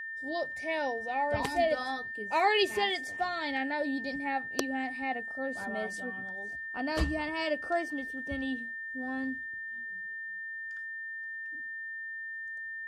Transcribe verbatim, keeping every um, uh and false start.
Look, Tails. I already Donald said Duck it. I already said it's fine. I know you didn't have. You hadn't had a Christmas. Bye bye, with, I know you hadn't had a Christmas with anyone.